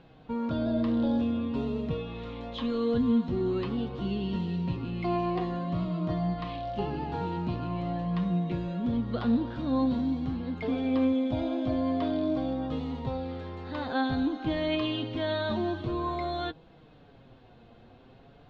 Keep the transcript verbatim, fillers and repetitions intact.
chôn vùi kỷ niệm, kỷ niệm đường vắng không tên. Hàng cây cao vút